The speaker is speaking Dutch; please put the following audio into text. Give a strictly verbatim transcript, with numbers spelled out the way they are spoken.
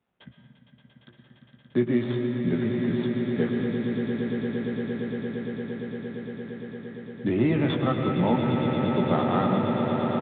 Dit is de Heere sprak tot Mozes en tot Aaron